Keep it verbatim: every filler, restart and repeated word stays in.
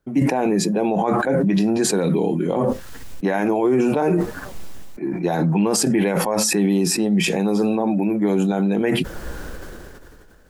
bir tanesi de muhakkak birinci sırada oluyor. Yani o yüzden yani bu nasıl bir refah seviyesiymiş, en azından bunu gözlemlemek